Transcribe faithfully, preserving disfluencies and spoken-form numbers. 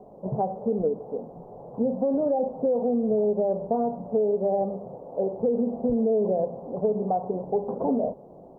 ընթացքիլեցին։ Եվ բոլոր այդ սեղումները, բաթերը, թերությունները, որի մասին խոսքում է,